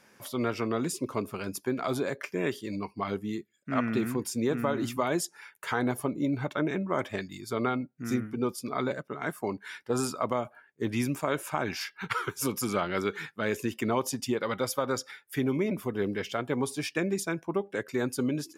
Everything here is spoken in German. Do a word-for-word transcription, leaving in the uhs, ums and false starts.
auf so einer Journalistenkonferenz bin. Also erkläre ich Ihnen nochmal, wie mm. Update funktioniert, mm. weil ich weiß, keiner von Ihnen hat ein Android-Handy, sondern mm. sie benutzen alle Apple iPhone. Das ist aber in diesem Fall falsch, sozusagen. Also war jetzt nicht genau zitiert, aber das war das Phänomen, vor dem der stand. Der musste ständig sein Produkt erklären, zumindest